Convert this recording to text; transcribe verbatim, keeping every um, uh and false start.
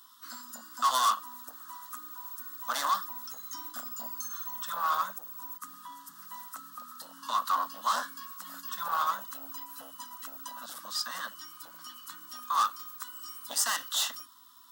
Ага. Prima? Ce mai? Hold on, what? Ce mai? That's full sand. Huh. You said ch